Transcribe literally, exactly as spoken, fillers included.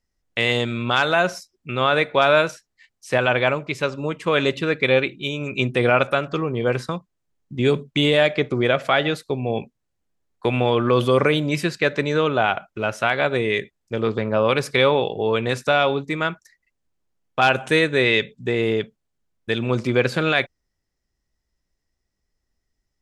Eh, malas, no adecuadas, se alargaron quizás mucho. El hecho de querer in- integrar tanto el universo dio pie a que tuviera fallos como, como los dos reinicios que ha tenido la, la saga de, de los Vengadores, creo, o en esta última parte de, de, del multiverso en la